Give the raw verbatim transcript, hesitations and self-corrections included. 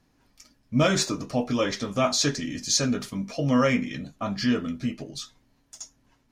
Most of the population of that city is descended from Pomeranian and German peoples.